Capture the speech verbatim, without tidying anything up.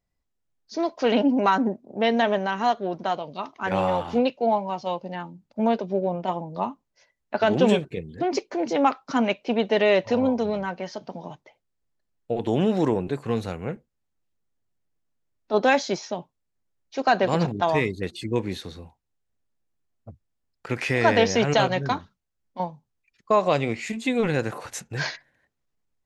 스노클링만 맨날 맨날 하고 온다던가 아니면 야, 국립공원 가서 그냥 동물도 보고 온다던가 약간 너무 좀 재밌겠는데? 큼직큼직한 액티비티를 어, 드문드문하게 했었던 것 같아. 어, 너무 부러운데, 그런 삶을? 너도 할 수 있어. 휴가 내고 나는 갔다 못해, 와. 이제 직업이 있어서. 휴가 낼 그렇게 수 있지 하려면 않을까? 어. 휴가가 아니고 휴직을 해야 될 것 같은데?